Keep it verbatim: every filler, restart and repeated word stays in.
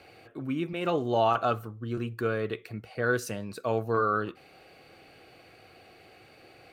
We've made a lot of really good comparisons over